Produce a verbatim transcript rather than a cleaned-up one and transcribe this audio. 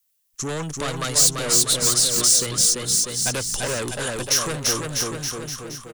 Drawn by my spells must descend, and Apollo, Apollo, tremble.